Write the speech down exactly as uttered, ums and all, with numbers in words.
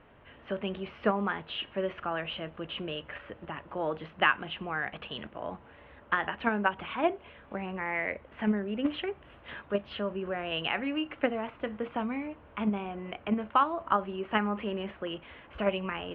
So thank you so much for the scholarship, which makes that goal just that much more attainable. Uh, that's where I'm about to head, wearing our summer reading shirts, which we'll be wearing every week for the rest of the summer. And then in the fall, I'll be simultaneously starting my